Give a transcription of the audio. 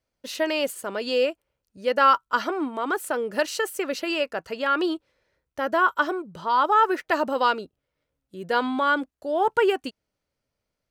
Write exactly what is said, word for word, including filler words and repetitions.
भाषणे समये यदा अहं मम सङ्घर्षस्य विषये कथयामि तदा अहं भावाविष्टः भवामि, इदं मां कोपयति।